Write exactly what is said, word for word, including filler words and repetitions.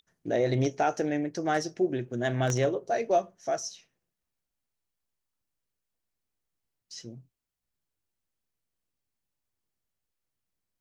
Daí é limitar também muito mais o público, né? Mas ia lotar igual, fácil. Sim.